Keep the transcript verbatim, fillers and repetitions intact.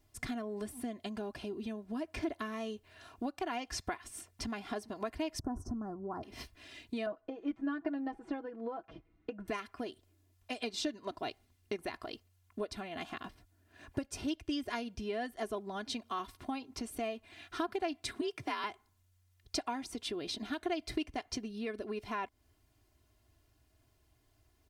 kind of listen and go, okay, you know, what could I, what could I express to my husband? What could I express to my wife? You know, it, it's not going to necessarily look exactly, it, it shouldn't look like exactly what Tony and I have. But take these ideas as a launching off point to say, how could I tweak that to our situation? How could I tweak that to the year that we've had?